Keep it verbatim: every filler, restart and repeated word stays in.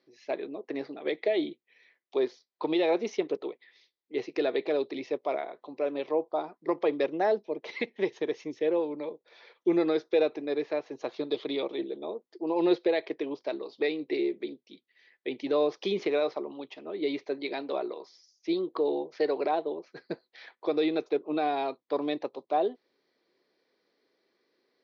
necesarios, ¿no? Tenías una beca y pues comida gratis siempre tuve. Y así que la beca la utilicé para comprarme ropa, ropa invernal, porque, de ser sincero, uno, uno no espera tener esa sensación de frío horrible, ¿no? Uno, uno espera que te gustan los veinte, veinte, veintidós, quince grados a lo mucho, ¿no? Y ahí estás llegando a los cinco, cero grados, cuando hay una, una tormenta total.